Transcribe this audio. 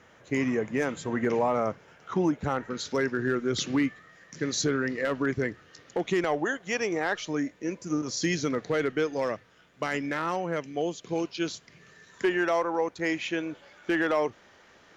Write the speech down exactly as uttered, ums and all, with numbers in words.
Katy again. So we get a lot of Coulee Conference flavor here this week, considering everything. Okay, now we're getting actually into the season quite a bit, Laura. By now, have most coaches figured out a rotation, figured out